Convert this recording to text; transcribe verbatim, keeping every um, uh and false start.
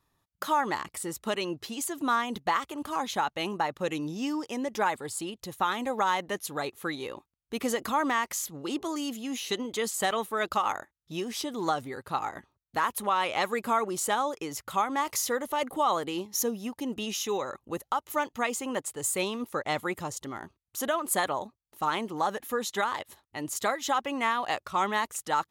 CarMax is putting peace of mind back in car shopping by putting you in the driver's seat to find a ride that's right for you. Because at CarMax, we believe you shouldn't just settle for a car. You should love your car. That's why every car we sell is CarMax certified quality, so you can be sure with upfront pricing that's the same for every customer. So don't settle. Find love at first drive and start shopping now at CarMax dot com.